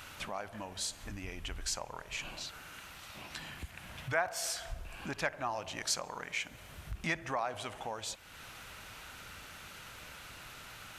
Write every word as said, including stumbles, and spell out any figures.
thrive most in the age of accelerations. That's the technology acceleration. It drives, of course,